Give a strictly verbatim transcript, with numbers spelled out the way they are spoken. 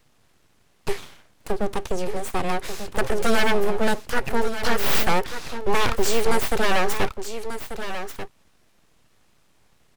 To był taki dziwny serial. Naprawdę ja mam w ogóle taką patrzę na dziwne seriale, tak dziwne seriale.